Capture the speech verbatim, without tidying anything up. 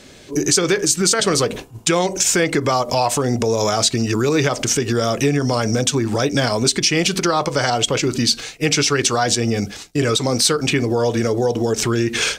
So this, this next one is like, don't think about offering below asking. You really have to figure out in your mind mentally right now, and this could change at the drop of a hat, especially with these interest rates rising and, you know, some uncertainty in the world, you know, World War Three.